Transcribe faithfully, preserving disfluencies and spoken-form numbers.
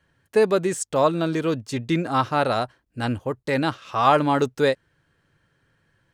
ರಸ್ತೆ ಬದಿ ಸ್ಟಾಲ್ನಲ್ಲಿರೋ ಜಿಡ್ಡಿನ್ ಆಹಾರ ನನ್ ಹೊಟ್ಟೆನ ಹಾಳ್ ಮಾಡುತ್ವೆ.